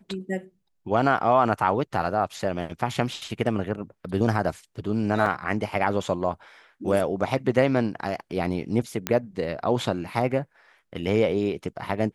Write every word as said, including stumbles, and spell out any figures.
بجد. وانا اه انا اتعودت على ده في الشارع، ما ينفعش امشي كده من غير بدون هدف، بدون ان انا عندي حاجه عايز اوصل لها. و- وبحب دايما، أ- يعني نفسي بجد اوصل لحاجه اللي هي ايه، تبقى حاجه